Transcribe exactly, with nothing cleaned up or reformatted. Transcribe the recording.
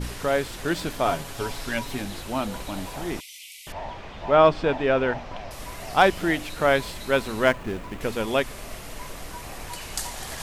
Christ crucified, First Corinthians one twenty-three. Well, said the other, I preach Christ resurrected because I like